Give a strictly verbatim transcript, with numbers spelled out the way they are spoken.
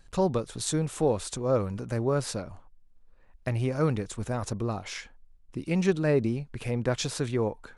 Talbot was soon forced to own that they were so, and he owned it without a blush. The injured lady became Duchess of York,